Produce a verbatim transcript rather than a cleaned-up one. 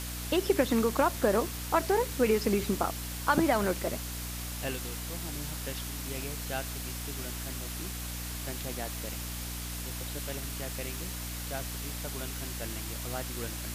एक ही प्रश्न को क्रॉप करो और तुरंत वीडियो सोल्यूशन पाओ। अभी डाउनलोड करें। हेलो दोस्तों, हमें यहाँ प्रश्न दिया गया चार सौ बीस के गुणनखंडों की संख्या ज्ञात करें। तो सबसे पहले हम क्या करेंगे, चार सौ बीस का गुणनखंड कर लेंगे, अभाज्य गुणनखंड।